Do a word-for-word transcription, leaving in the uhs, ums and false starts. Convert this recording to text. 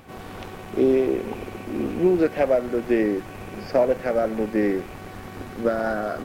روز تولد، سال تولد و